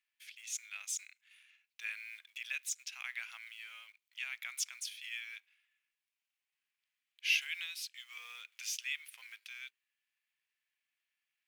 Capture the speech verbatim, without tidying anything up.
fließen lassen. Denn die letzten Tage haben mir ja ganz, ganz viel Schönes über das Leben vermittelt.